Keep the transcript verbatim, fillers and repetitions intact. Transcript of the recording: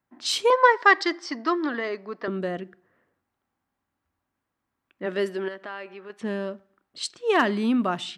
Ce mai faceți, domnule Gutenberg?" Vezi dumneata, Ghivuță, știa limba și